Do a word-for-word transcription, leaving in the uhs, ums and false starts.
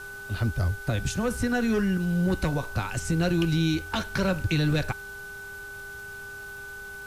فهمتها. طيب شنو السيناريو المتوقع، السيناريو اللي اقرب الى الواقع؟